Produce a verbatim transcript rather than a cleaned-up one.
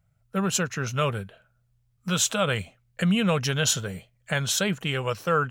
The researchers noted, the study, immunogenicity, and safety of a third